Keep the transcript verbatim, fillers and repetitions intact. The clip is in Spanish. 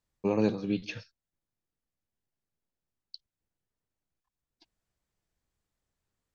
color de los bichos.